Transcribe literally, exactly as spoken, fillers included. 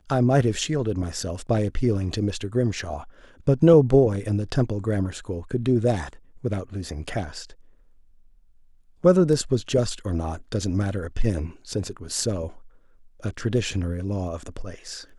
I might have shielded myself by appealing to Mister Grimshaw, but no boy in the Temple Grammar School could do that without losing caste. Whether this was just or not doesn't matter a pin, since it was so, a tradition or a law of the place.